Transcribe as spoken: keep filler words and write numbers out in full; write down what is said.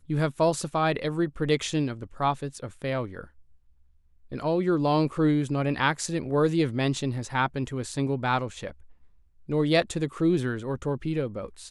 You have falsified every prediction of the prophets of failure. In all your long cruise, not an accident worthy of mention has happened to a single battleship, nor yet to the cruisers or torpedo boats.